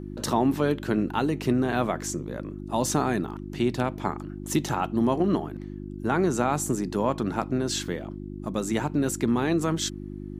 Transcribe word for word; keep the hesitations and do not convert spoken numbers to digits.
der Traumwelt können alle Kinder erwachsen werden, außer einer, Peter Pan. Zitat Nummer neun. Lange saßen sie dort und hatten es schwer, aber sie hatten es gemeinsam schwer.